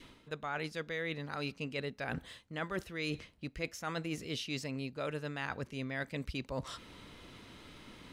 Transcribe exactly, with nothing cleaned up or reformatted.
the bodies are buried and how you can get it done. Number three, you pick some of these issues and you go to the mat with the American people.